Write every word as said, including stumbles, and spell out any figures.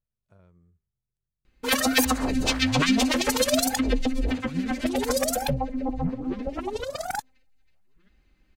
Ähm.